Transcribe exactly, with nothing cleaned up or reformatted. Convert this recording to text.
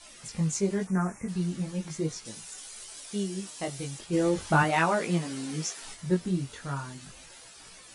is considered not to be in existence. He had been killed by our enemies, the Bee tribe.